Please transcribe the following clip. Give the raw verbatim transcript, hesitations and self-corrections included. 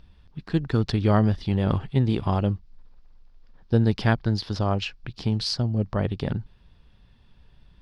We could go to Yarmouth, you know, in the autumn. Then the captain's visage became somewhat bright again.